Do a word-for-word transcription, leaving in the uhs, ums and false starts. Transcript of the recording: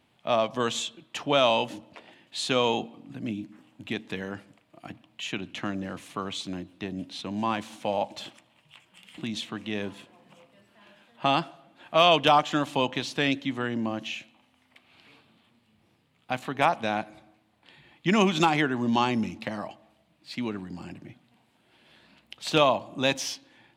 uh, verse twelve. So let me get there. I should have turned there first, and I didn't. So my fault. Please forgive. Huh? Oh, doctrinal focus. Thank you very much. I forgot that. You know who's not here to remind me? Carol. She would have reminded me. So let's